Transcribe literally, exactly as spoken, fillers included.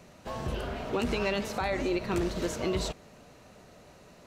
One thing that inspired me to come into this industry